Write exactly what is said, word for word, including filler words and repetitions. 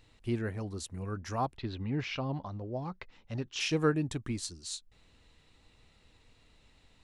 Peter Hildesmuller dropped his meerschaum on the walk, and it shivered into pieces.